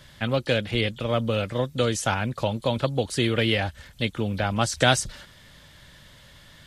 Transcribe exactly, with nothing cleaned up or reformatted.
อันว่าเกิดเหตุระเบิดรถโดยสารของกองทัพบกซีเรียในกรุงดามัสกัส